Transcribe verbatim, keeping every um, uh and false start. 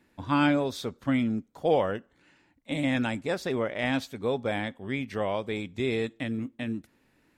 Ohio Supreme Court, and I guess they were asked to go back, redraw. They did, and and